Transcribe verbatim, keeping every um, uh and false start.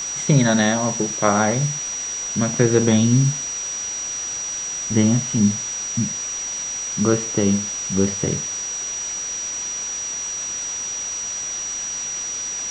ensina, né? O pai, uma coisa bem, bem assim. Gostei, gostei.